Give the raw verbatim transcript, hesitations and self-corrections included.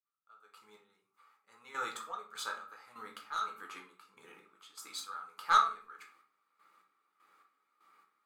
of the community, and nearly twenty percent of the Henry County, Virginia community, which is the surrounding county of Richmond.